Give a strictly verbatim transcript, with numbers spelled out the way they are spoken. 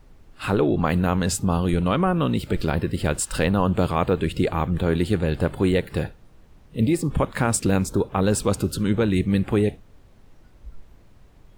Hallo, mein Name ist Mario Neumann und ich begleite dich als Trainer und Berater durch die abenteuerliche Welt der Projekte. In diesem Podcast lernst du alles, was du zum Überleben in Projekten